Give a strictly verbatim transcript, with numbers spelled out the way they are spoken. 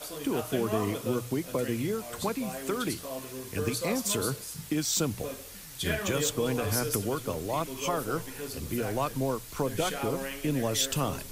to a four-day work week by the year twenty thirty? And the answer is simple. You're just going to have to work a lot harder and be a lot more productive in less time.